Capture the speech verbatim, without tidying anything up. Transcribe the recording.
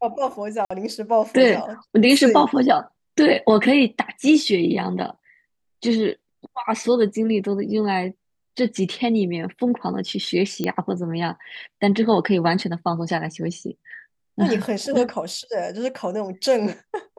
哦，抱佛脚，临时抱佛对，脚，我临时刺一下。抱佛脚，对，我可以打鸡血一样的，就是把所有的精力都用来这几天里面疯狂的去学习啊，或怎么样，但之后我可以完全的放松下来休息。那你很适合考试哎，就是考那种证。